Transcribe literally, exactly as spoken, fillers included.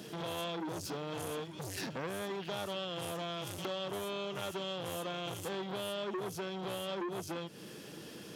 ای قرارم دار و ندارم ای وای حسین وای حسین